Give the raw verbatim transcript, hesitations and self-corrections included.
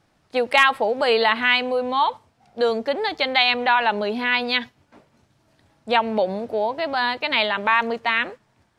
Chiều cao phủ bì là hai mươi mốt, đường kính ở trên đây em đo là mười hai nha. Vòng bụng của cái cái này là ba mươi tám.